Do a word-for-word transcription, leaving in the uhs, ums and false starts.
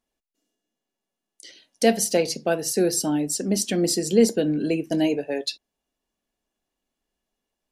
Devastated by the suicides, Mister and Missus Lisbon leave the neighborhood.